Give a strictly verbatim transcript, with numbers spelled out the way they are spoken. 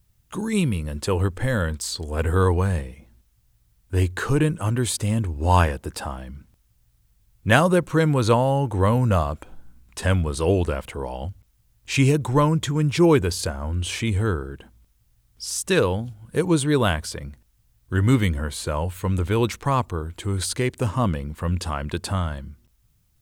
screaming until her parents led her away. They couldn't understand why at the time. Now that Prim was all grown up, Tem was old after all, she had grown to enjoy the sounds she heard. Still, it was relaxing, removing herself from the village proper to escape the humming from time to time.